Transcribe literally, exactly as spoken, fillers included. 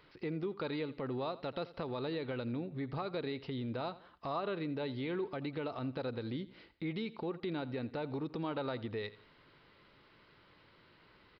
ಎಂದು ಕರೆಯಲ್ಪಡುವ ತಟಸ್ಥ ವಲಯಗಳನ್ನು ವಿಭಾಗ ರೇಖೆಯಿಂದ ಆರರಿಂದ ಏಳು ಅಡಿಗಳ ಅಂತರದಲ್ಲಿ ಇಡೀ ಕೋರ್ಟಿನಾದ್ಯಂತ ಗುರುತು ಮಾಡಲಾಗಿದೆ.